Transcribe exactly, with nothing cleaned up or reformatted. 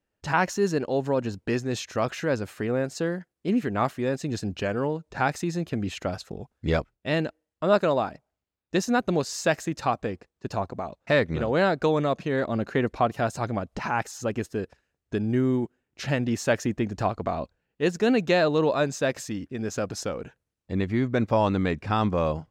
taxes and overall just business structure as a freelancer, even if you're not freelancing, just in general, tax season can be stressful. Yep. And I'm not going to lie, this is not the most sexy topic to talk about. Heck no. You know, we're not going up here on a creative podcast talking about taxes like it's the, the new trendy, sexy thing to talk about. It's going to get a little unsexy in this episode. And if you've been following the Mid Convo,